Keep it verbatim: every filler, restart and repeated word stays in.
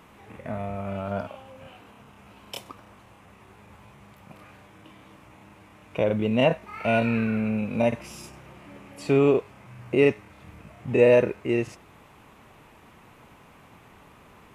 uh, cabinet, and next to it there is